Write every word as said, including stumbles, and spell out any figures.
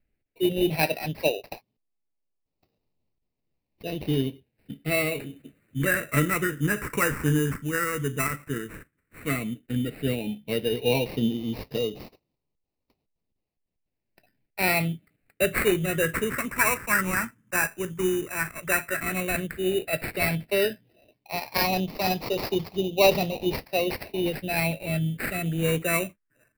we need to have it unfold. Thank you. Uh, where, another next question is, where are the doctors from in the film? Are they all from the East Coast? Um, let's see, no, there are two from California. That would be uh, Doctor Anna Lemke at Stanford. Uh, Alan Francis, he, he was on the East Coast. He is now in San Diego.